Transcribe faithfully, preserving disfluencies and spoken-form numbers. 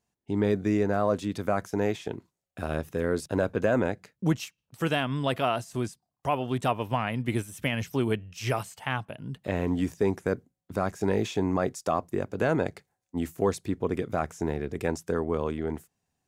He made the analogy to vaccination. Uh, if there's an epidemic... Which, for them, like us, was probably top of mind because the Spanish flu had just happened. And you think that vaccination might stop the epidemic. You force people to get vaccinated against their will. You inf-